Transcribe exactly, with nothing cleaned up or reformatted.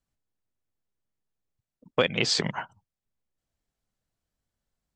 Buenísima.